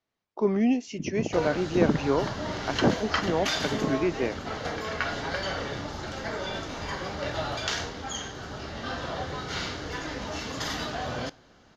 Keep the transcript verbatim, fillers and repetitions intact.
Commune située sur la rivière Viaur, à sa confluence avec le Lézert.